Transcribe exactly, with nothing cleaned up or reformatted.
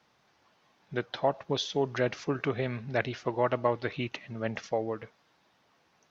The thought was so dreadful to him that he forgot about the heat and went forward.